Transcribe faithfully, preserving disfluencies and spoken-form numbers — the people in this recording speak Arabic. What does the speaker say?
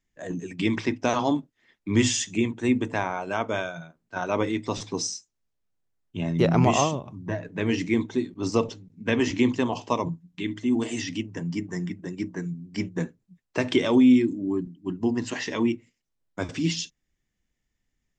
الجيم بلاي بتاعهم مش جيم بلاي بتاع لعبه بتاع لعبه ايه بلس بلس. يعني يا اما مش اه ده ده مش جيم بلاي بالظبط، ده مش جيم بلاي محترم، جيم بلاي وحش جدا جدا جدا جدا جدا، تاكي قوي، والموفمنتس وحشه قوي. مفيش